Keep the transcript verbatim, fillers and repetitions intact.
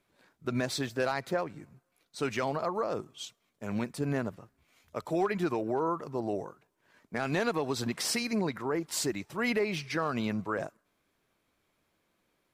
the message that I tell you. So Jonah arose and went to Nineveh, according to the word of the Lord. Now Nineveh was an exceedingly great city, three days' journey in breadth.